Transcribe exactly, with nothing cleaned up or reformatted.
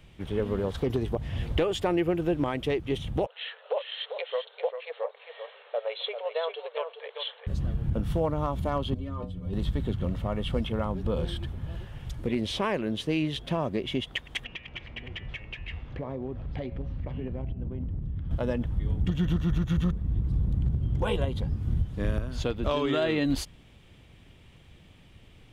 To everybody else, get to this point. Don't stand in front of the mine tape, just watch, watch, your front, your front, your front, and they signal down to the gun pits. And four and a half thousand yards away, this Vickers gun fired a twenty round burst. But in silence, these targets just plywood, paper, flapping about in the wind, and then way later. Yeah. So the oh, delay yeah. in